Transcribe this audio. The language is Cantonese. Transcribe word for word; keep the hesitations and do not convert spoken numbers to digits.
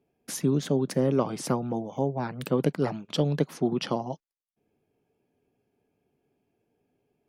少數者來受無可挽救的臨終的苦楚。